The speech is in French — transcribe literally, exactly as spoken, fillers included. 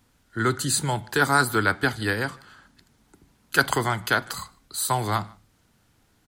Lotissement Terrasse de la Perrière, quatre-vingt-quatre, cent vingt